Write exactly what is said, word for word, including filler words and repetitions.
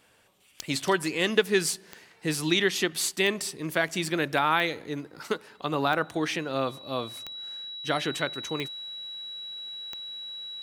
He's towards the end of his, his leadership stint. In fact, he's going to die in on the latter portion of, of Joshua chapter twenty.